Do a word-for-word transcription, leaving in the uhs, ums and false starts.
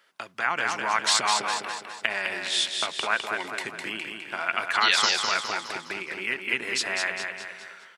about as rock solid as a platform could be, uh, a console yeah. platform could be. I mean, it, it has had